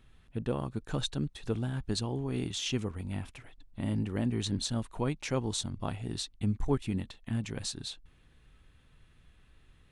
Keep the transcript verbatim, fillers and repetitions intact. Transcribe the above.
A dog accustomed to the lap is always shivering after it, and renders himself quite troublesome by his importunate addresses.